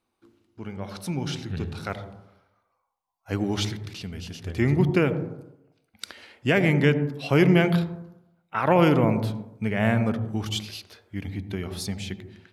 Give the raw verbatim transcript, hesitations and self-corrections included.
бүр ингээ огцон өөрчлөгдөд тахаар айгу өөрчлөгдөх юм байл л та. Тэгэнгүүтээ яг ингээд two thousand twelve онд нэг амар өөрчлөлт ерөнхийдөө явсан юм шиг